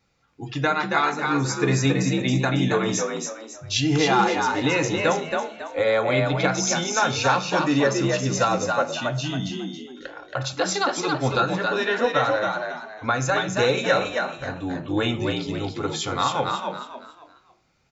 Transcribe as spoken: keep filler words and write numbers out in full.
O que dá na casa dos trezentos e trinta milhões de reais, beleza? Então, é, o Hendrick assina, já poderia ser utilizado a partir de... A partir da assinatura do contrato já poderia jogar, né? Mas a ideia do, do Hendrick no profissional